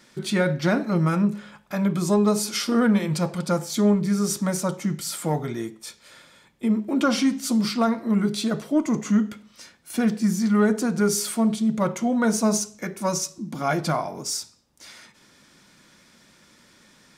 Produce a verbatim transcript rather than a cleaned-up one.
hier Gentleman eine besonders schöne Interpretation dieses Messertyps vorgelegt. Im Unterschied zum schlanken Luthier-Prototyp fällt die Silhouette des Fontini-Pataux-Messers etwas breiter aus.